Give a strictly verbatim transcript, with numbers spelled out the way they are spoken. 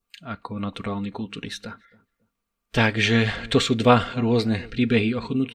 ako naturálny kulturista. Takže to sú dva rôzne príbehy o